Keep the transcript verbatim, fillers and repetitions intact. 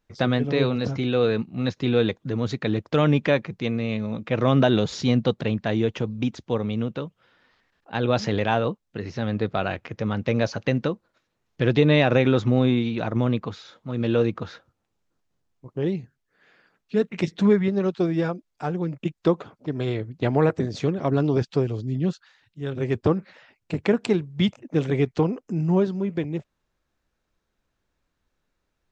Exactamente me un gusta. estilo de, un estilo elec- de música electrónica que tiene, que ronda los ciento treinta y ocho bits por minuto, algo acelerado, precisamente para que te mantengas atento, pero tiene arreglos muy armónicos, muy melódicos. Ok. Fíjate que estuve viendo el otro día algo en TikTok que me llamó la atención, hablando de esto de los niños y el reggaetón, que creo que el beat del reggaetón no es muy benéfico